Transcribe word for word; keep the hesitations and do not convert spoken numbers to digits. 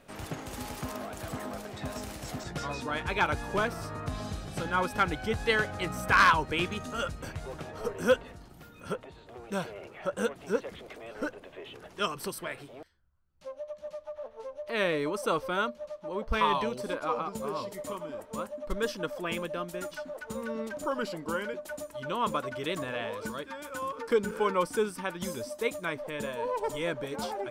Alright, I got a quest. So now it's time to get there in style, baby. This is Louis Sang, fourteenth Section Commander of the Division. Oh, I'm so swaggy. Hey, what's up, fam? What we planning to do today? Uh, uh, oh. She can come in. What? Permission to flame a dumb bitch? Mm, permission granted. You know I'm about to get in that ass, right? Couldn't afford no scissors, had to use a steak knife head ass. Yeah, bitch.